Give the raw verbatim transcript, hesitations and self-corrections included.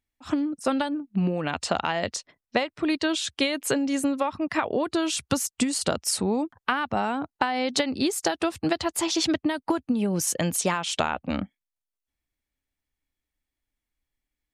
Wochen, sondern Monate alt. Weltpolitisch geht's in diesen Wochen chaotisch bis düster zu. Aber bei Gen Easter durften wir tatsächlich mit einer Good News ins Jahr starten.